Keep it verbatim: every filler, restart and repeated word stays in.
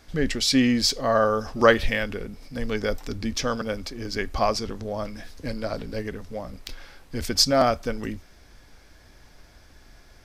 matrices are right-handed, namely that the determinant is a positive one and not a negative one. If it's not, then we